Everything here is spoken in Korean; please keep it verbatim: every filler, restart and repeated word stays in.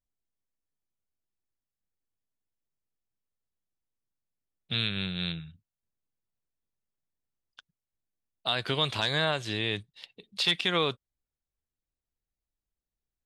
음, 음, 음. 아, 그건 당연하지. 칠 킬로그램,